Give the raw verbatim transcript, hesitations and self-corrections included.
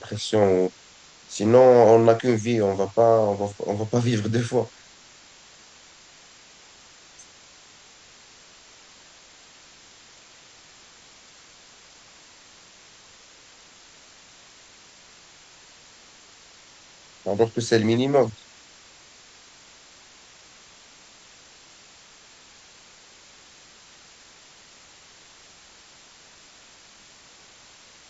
pression. Sinon, on n'a qu'une vie, on va pas, on va, on va pas vivre deux fois. Alors que c'est le minimum.